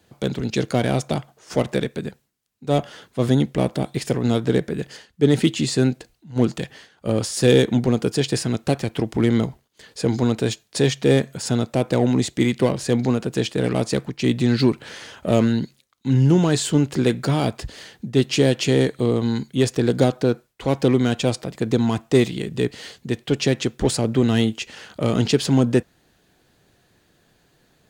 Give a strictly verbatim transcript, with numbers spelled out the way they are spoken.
pentru încercarea asta foarte repede. Da? Va veni plata extraordinar de repede. Beneficii sunt multe. Se îmbunătățește sănătatea trupului meu. Se îmbunătățește sănătatea omului spiritual. Se îmbunătățește relația cu cei din jur. Nu mai sunt legat de ceea ce este legată toată lumea aceasta, adică de materie, de, de tot ceea ce pot să adun aici. Încep să mă de